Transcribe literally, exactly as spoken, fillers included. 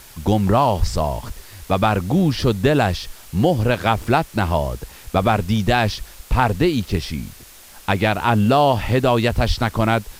گمراه ساخت و بر گوش و دلش مهر غفلت نهاد و بر دیدش پرده ای کشید. اگر الله هدایتش نکند